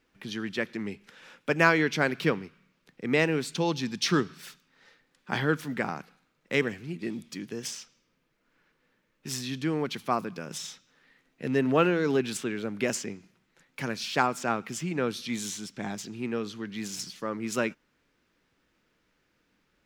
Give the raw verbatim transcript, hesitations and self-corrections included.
because you rejected me. But now you're trying to kill me, a man who has told you the truth. I heard from God. Abraham, he didn't do this. He says, you're doing what your father does. And then one of the religious leaders, I'm guessing, kind of shouts out, because he knows Jesus' past and he knows where Jesus is from. He's like,